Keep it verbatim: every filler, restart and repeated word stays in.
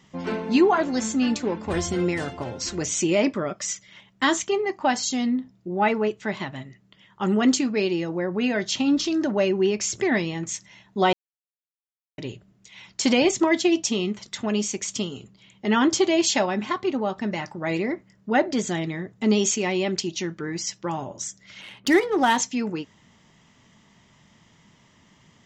You are listening to A Course in Miracles with C A. Brooks, asking the question, why wait for heaven? On One Two Radio, where we are changing the way we experience life. Today is March eighteenth, twenty sixteen, and on today's show, I'm happy to welcome back writer, web designer, and A C I M teacher Bruce Rawls. During the last few weeks,